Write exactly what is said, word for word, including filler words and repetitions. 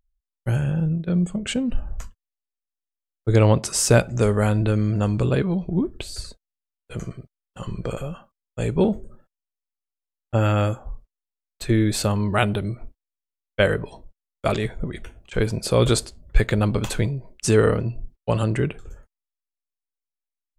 random function. We're going to want to set the random number label. Whoops. Random number label uh, to some random variable value that we've chosen. So I'll just pick a number between zero and one hundred.